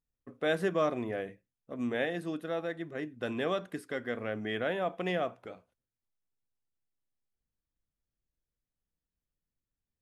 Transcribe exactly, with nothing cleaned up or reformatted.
और पैसे बाहर नहीं आए। अब मैं ये सोच रहा था कि भाई धन्यवाद किसका कर रहा है, मेरा या अपने आप का।